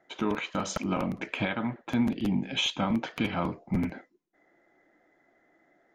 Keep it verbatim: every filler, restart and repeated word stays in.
durch das Land Kärnten in Stand gehalten.